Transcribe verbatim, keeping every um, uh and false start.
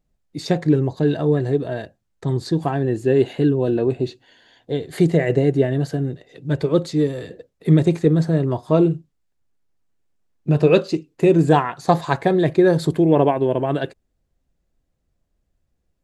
شكل المقال الاول هيبقى تنسيقه عامل ازاي، حلو ولا وحش؟ إيه، في تعداد يعني مثلا، ما تقعدش اما تكتب مثلا المقال، ما تقعدش ترزع صفحة كاملة كده سطور ورا بعض ورا بعض.